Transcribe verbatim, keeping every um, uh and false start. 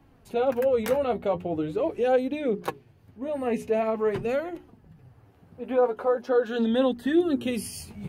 Stuff. Oh, you don't have cup holders. Oh, yeah, you do. Real nice to have right there. They do have a car charger in the middle too, in case